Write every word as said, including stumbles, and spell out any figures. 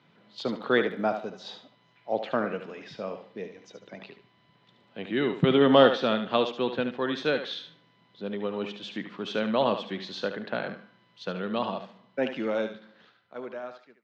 some creative methods alternatively. So be against it. Thank you. Thank you. Further remarks on House Bill ten forty-six? Does anyone wish to speak before Senator Melhoff speaks a second time? Senator Melhoff. Thank you. I'd, I would ask if